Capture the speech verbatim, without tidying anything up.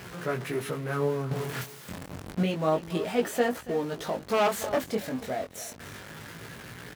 country from now on. Meanwhile, Pete Hegseth wore on the top brass of different threats.